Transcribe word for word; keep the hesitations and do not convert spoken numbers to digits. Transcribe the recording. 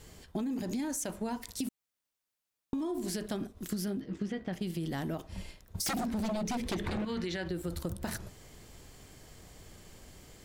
On aimerait bien savoir qui, comment vous êtes, en, vous, en, vous êtes arrivé là. Alors, si vous pouvez nous dire quelques mots déjà de votre parcours.